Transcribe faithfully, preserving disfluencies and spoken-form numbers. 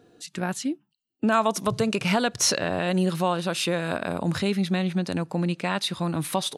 situatie? Nou, wat, wat denk ik helpt uh, in ieder geval is als je uh, omgevingsmanagement en ook communicatie gewoon een vast